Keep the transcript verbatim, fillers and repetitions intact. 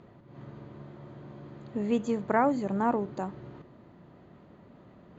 введи в браузер наруто